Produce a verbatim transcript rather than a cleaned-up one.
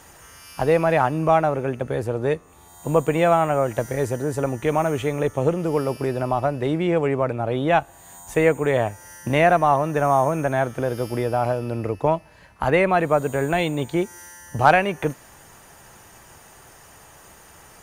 அதே மாதிரி அன்பானவர்கள்ட்ட பேசுகிறது, ரொம்ப பிரியமானவர்கள்ட்ட பேசுகிறது, சில முக்கியமான விஷயங்களை பகிர்ந்து கொள்ளக்கூடிய தினமாக, தெய்வீக வழிபாடு நிறையா செய்யக்கூடிய நேரமாகவும் தினமாகவும் இந்த நேரத்தில் இருக்கக்கூடியதாக இருந்துருக்கும். அதே மாதிரி பார்த்துட்டோம்னா இன்றைக்கி பரணி கிருத்